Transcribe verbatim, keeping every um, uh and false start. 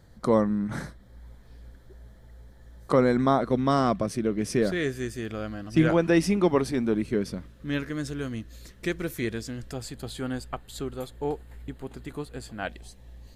con... Con el ma con mapas y lo que sea. Sí, sí, sí, lo de menos. cincuenta y cinco por ciento eligió esa. Mira el que me salió a mí. ¿Qué prefieres en estas situaciones absurdas o hipotéticos escenarios?